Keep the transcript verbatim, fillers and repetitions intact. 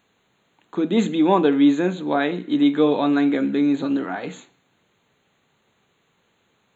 Could this be one of the reasons why illegal online gambling is on the rise?